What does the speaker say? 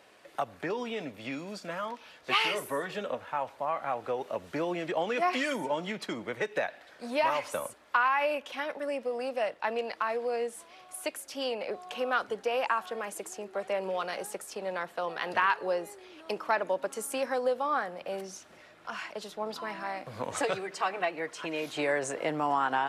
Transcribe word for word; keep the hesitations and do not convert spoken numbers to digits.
A billion views now? That's yes. your version of how far I'll go. A billion views. Only a yes. few on YouTube have hit that yes. milestone. I can't really believe it. I mean, I was sixteen. It came out the day after my sixteenth birthday, and Moana is sixteen in our film, and that was incredible. But to see her live on is, uh, it just warms my heart. So you were talking about your teenage years in Moana.